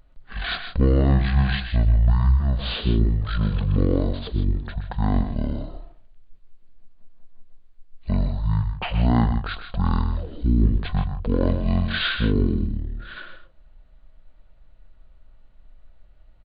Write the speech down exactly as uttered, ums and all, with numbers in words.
Spices and meaningfuls of life altogether. Though he dreads being haunted by their souls.